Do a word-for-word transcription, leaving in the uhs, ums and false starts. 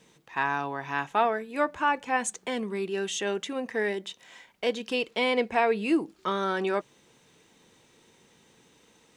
Power Half Hour, your podcast and radio show to encourage, educate, and empower you on your